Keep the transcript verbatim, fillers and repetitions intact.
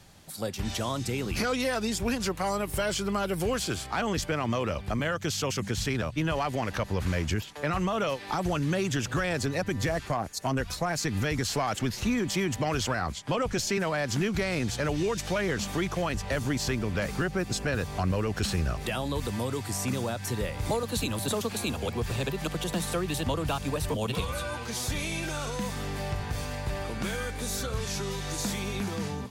Legend John Daly. Hell yeah, these wins are piling up faster than my divorces. I only spent on Moto, America's social casino. You know, I've won a couple of majors. And on Moto, I've won majors, grands, and epic jackpots on their classic Vegas slots with huge, huge bonus rounds. Moto Casino adds new games and awards players free coins every single day. Grip it and spin it on Moto Casino. Download the Moto Casino app today. Moto Casino is a social casino. Void where prohibited. No purchase necessary. Visit moto dot U S for more details. Moto Casino, America's social casino.